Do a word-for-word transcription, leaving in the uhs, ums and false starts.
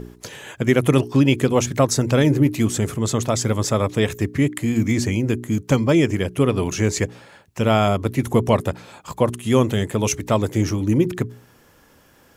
A diretora de clínica do Hospital de Santarém demitiu-se. A informação está a ser avançada pela R T P, que diz ainda que também a diretora da urgência terá batido com a porta. Recordo que ontem aquele hospital atingiu o limite que